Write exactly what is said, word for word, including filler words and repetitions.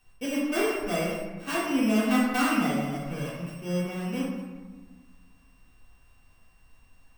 In the first place, how do you know how finite an appearance is still around it?